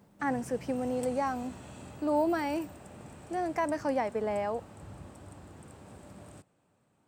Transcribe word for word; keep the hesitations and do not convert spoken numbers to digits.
อ่านหนังสือพิมพ์วันนี้หรือยังรู้ไหมเรื่องการเป็นเขาใหญ่ไปแล้ว